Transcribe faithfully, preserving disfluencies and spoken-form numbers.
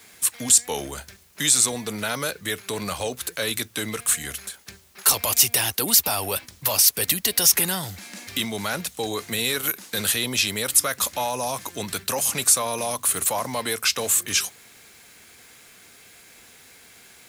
ausbauen. Unser Unternehmen wird durch einen Haupteigentümer geführt. Kapazitäten ausbauen? Was bedeutet das genau? Im Moment bauen wir eine chemische Mehrzweckanlage und eine Trocknungsanlage für Pharmawirkstoff ist